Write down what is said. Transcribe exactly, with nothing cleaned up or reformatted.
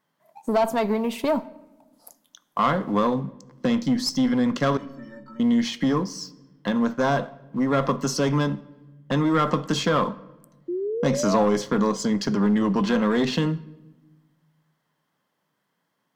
So that's my Green News spiel. All right, well, thank you, Stephen and Kelly, for your Green News spiels. And with that, we wrap up the segment, and we wrap up the show. Thanks, as always, for listening to The Renewable Generation.